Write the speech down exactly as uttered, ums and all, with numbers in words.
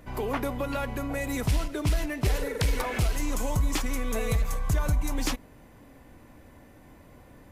cold blood मेरी hood mentality गली होगी सील चल की मशीन